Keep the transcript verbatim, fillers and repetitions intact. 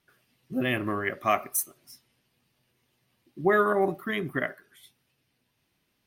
Then Anna Maria pockets things. Where are all the cream crackers?